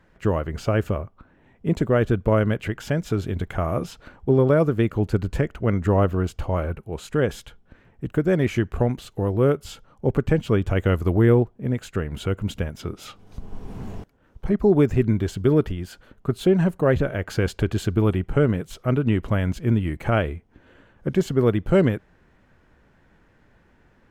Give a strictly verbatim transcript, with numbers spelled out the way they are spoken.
driving safer. Integrated biometric sensors into cars will allow the vehicle to detect when a driver is tired or stressed. It could then issue prompts or alerts, or potentially take over the wheel in extreme circumstances. People with hidden disabilities could soon have greater access to disability permits under new plans in the U K. A disability permit